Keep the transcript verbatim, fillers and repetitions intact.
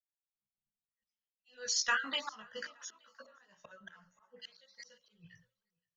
He was standing on a pickup truck with a megaphone and apologized to the team.